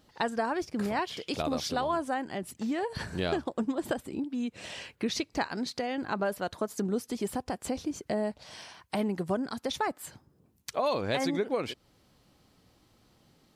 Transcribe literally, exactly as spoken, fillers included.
Also da habe ich gemerkt, Quatsch, ich klar, muss schlauer sein als ihr ja. und muss das irgendwie geschickter anstellen, aber es war trotzdem lustig. Es hat tatsächlich äh, eine gewonnen aus der Schweiz. Oh, herzlichen Ein, Glückwunsch.